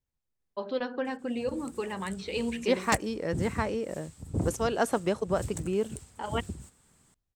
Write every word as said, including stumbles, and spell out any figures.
على طول آكلها كل يوم هاكلها ما عنديش أي دي مشكلة. حقيقة، دي حقيقة، بس هو للأسف بياخد وقت كبير.